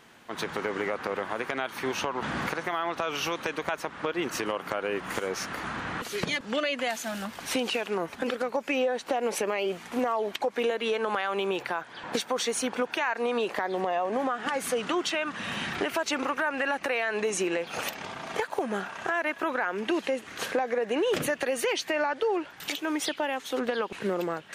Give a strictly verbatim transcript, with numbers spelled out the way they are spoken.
Conceptul de obligatoriu. Adică ne-ar fi ușor. Cred că mai mult ajută educația părinților care îi cresc. E bună ideea sau nu? Sincer nu. Pentru că copiii ăștia nu se mai n-au copilărie, nu mai au nimica. Deci pur și simplu chiar nimica nu mai au. Numai hai să-i ducem, le facem program de la trei ani de zile. De acum are program. Du-te la grădiniță, trezește-l, adul. Deci nu mi se pare absolut deloc normal.